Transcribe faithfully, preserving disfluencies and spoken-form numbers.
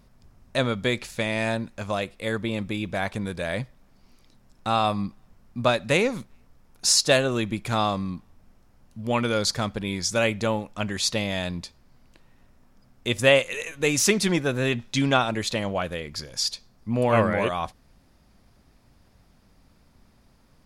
am a big fan of like Airbnb back in the day. Um, but they have steadily become one of those companies that I don't understand. If they, they seem to me that they do not understand why they exist more All and right. more often.